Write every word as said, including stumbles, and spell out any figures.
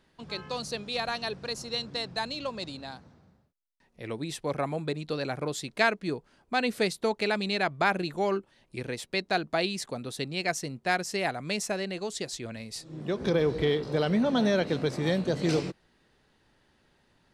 que entonces enviarán al presidente Danilo Medina. El obispo Ramón Benito de la Rosa y Carpio manifestó que la minera Barrigold irrespeta al país cuando se niega a sentarse a la mesa de negociaciones. Yo creo que de la misma manera que el presidente ha sido